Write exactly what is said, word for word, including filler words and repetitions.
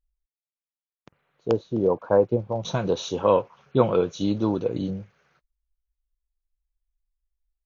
这是有开电风扇的时候用耳机录的音。